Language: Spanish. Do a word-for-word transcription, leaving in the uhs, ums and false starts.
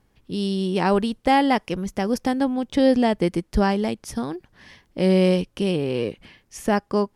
Y ahorita la que me está gustando mucho es la de The Twilight Zone, eh, que sacó